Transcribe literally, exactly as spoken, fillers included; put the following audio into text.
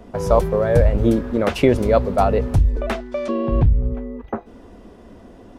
Myself a writer, and he, you know, cheers me up about it.